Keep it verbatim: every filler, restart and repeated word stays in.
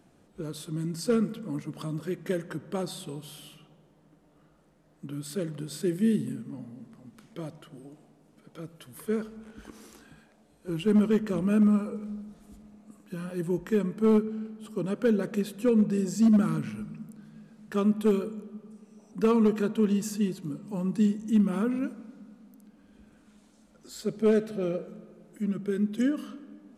la Semaine Sainte, bon, je prendrai quelques passos de celle de Séville. Bon, on ne peut pas tout, on peut pas tout faire. J'aimerais quand même bien évoquer un peu ce qu'on appelle la question des images. Quand dans le catholicisme on dit image, ça peut être une peinture,